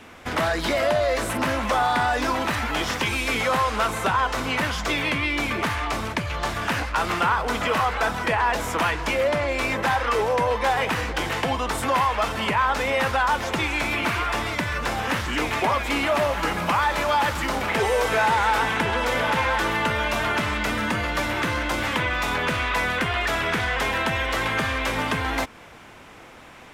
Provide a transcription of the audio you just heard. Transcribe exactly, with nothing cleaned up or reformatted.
Твоей смываю, не жди ее назад, не жди. Она уйдет опять своей дорогой, и будут снова пьяные дожди. Любовь ее вымаливать у Бога.